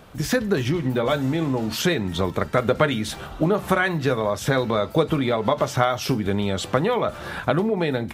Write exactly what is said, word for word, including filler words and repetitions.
disset de juny de l'any mil nou-cents, al Tractat de París, una franja de la selva equatorial va passar a sobirania espanyola, en un moment en què